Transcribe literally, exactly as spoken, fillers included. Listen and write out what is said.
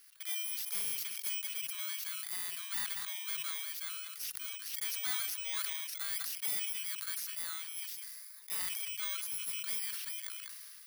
In these days of individualism and radical liberalism, spooks as well as mortals are expanding their personalities and indulging in greater freedom.